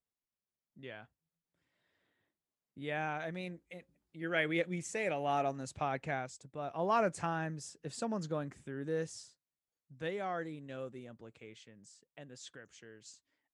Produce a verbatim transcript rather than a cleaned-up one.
Yeah. Yeah, I mean, it, you're right. We we say it a lot on this podcast, but a lot of times if someone's going through this, they already know the implications and the scriptures.